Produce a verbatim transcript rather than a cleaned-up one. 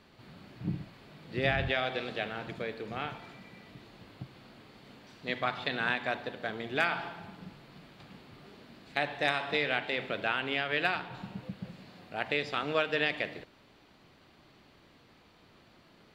ජයාජාවදන ජනාධිපතිතුමා මේ පක්ෂ නායකත්වයට පැමිණලා හැත්තෑ හතේ රටේ ප්‍රධානියා වෙලා රටේ සංවර්ධනයක් ඇති